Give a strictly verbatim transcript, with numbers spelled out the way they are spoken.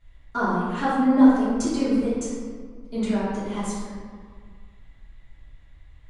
I have nothing to do with it, interrupted Hesper.